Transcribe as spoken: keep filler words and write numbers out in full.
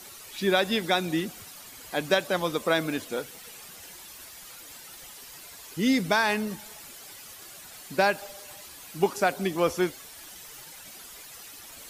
Shri Rajiv Gandhi, at that time was the Prime Minister, he banned that book Satanic Verses